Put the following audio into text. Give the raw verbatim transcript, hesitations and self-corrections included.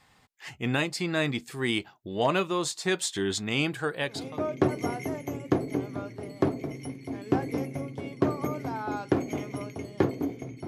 In nineteen ninety-three, one of those tipsters named her ex-husband.